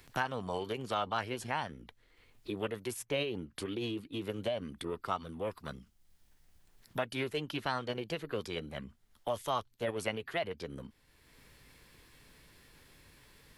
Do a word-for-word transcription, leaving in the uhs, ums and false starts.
Panel moldings are by his hand. He would have disdained to leave even them to a common workman. But do you think he found any difficulty in them, or thought there was any credit in them?